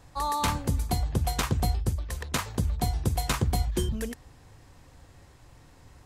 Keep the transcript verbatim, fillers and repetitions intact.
mình